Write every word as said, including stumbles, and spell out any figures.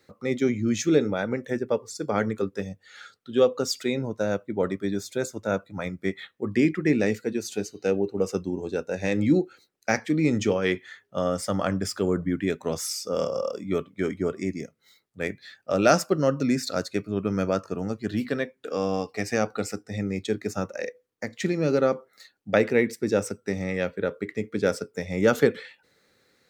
अपने जो usual environment है, जब आप उससे बाहर निकलते हैं, तो जो आपका स्ट्रेन होता है आपकी बॉडी पे, जो स्ट्रेस होता है आपके माइंड पे, वो डे टू डे लाइफ का जो स्ट्रेस होता है वो थोड़ा-सा दूर हो जाता है and you actually enjoy uh, some undiscovered beauty across uh, your your your area, right. Last but not the least, आज के एपिसोड में मैं बात करूंगा कि रिकनेक्ट uh, कैसे आप कर सकते हैं नेचर के साथ. एक्चुअली में अगर आप बाइक राइड्स पे जा सकते हैं, या फिर आप पिकनिक पे जा सकते हैं, या फिर